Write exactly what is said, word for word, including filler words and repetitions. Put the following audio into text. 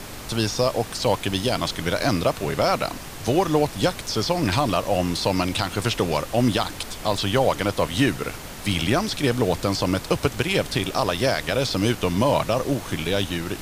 visa och saker vi gärna skulle vilja ändra på i världen. Vår låt Jaktsäsong handlar om, som man kanske förstår, om jakt, alltså jagandet av djur. William skrev låten som ett öppet brev till alla jägare som är ute och mördar oskyldiga djur